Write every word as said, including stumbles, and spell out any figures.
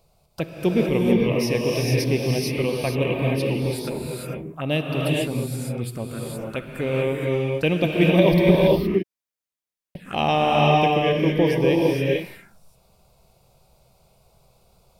Tak to by pro mě byl asi jako ten hezký konec pro takhle ikonickou postavu. A ne to, co jsem dostal tady. Tak to je jenom takový moje odpověď. A takový jako povzdech.